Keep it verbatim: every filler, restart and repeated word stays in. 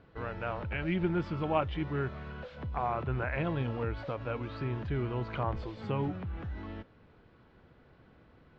right now. And even this is a lot cheaper uh, than the Alienware stuff that we've seen too, those consoles. So